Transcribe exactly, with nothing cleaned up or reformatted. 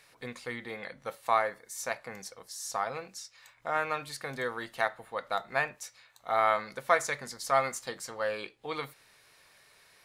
including the five seconds of silence. And I'm just going to do a recap of what that meant. Um, the five seconds of silence takes away all of